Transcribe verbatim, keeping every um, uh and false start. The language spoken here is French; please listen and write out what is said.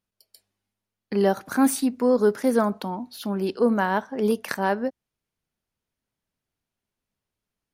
Leurs principaux représentants sont les homards, les crabes,